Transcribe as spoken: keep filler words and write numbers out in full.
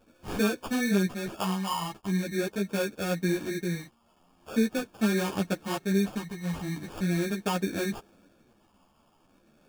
Short-term renters are allowed on the directed judge of the reading. Please look clear of the property composition is created by the